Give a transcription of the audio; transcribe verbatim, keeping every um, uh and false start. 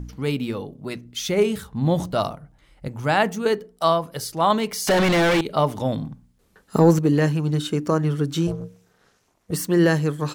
Radio with Sheikh Mukhtar, a graduate of Islamic Seminary of Qom. أعوذ بالله من الشيطان الرجيم. بسم الله الرحمن